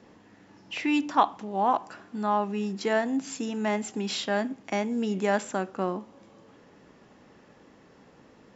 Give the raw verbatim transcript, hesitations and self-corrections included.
TreeTop Walk Norwegian Seamen's Mission and Media Circle